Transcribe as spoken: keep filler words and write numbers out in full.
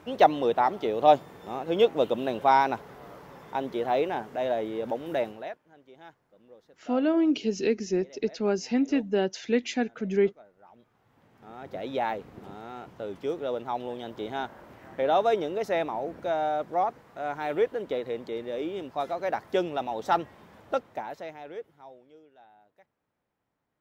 chín trăm mười tám triệu thôi. Đó, thứ nhất về cụm đèn pha nè. Anh chị thấy nè, đây là bóng đèn led anh chị ha. Following his exit, it was hinted that Fletcher could reach. Đó, trải dài đó, từ trước ra bên hông luôn nha anh chị ha. Thì đối với những cái xe mẫu uh, Cross uh, Hybrid anh chị thì anh chị để ý Khoa có cái đặc trưng là màu xanh. Tất cả xe Hybrid hầu như là